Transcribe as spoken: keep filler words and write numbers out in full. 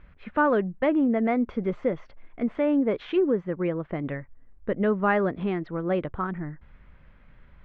She followed, begging the men to desist, and saying that she was the real offender, but no violent hands were laid upon her.